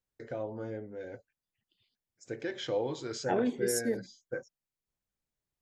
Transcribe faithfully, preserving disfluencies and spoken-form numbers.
quand même, euh, c'était quelque chose. Ça Ah a oui, c'est fait, sûr.